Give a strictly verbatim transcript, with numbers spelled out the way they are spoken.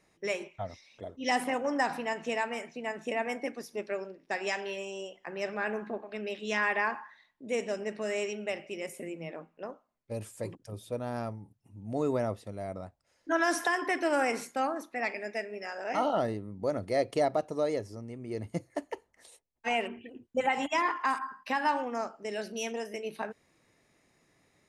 ley. Claro, claro. Y la segunda, financieramente, financieramente, pues me preguntaría a mi, a mi hermano un poco que me guiara de dónde poder invertir ese dinero, ¿no? Perfecto, suena muy buena opción, la verdad. No obstante todo esto, espera que no he terminado, ¿eh? Ay, bueno, queda, queda pasta todavía, si son diez millones. A ver, le daría a cada uno de los miembros de mi familia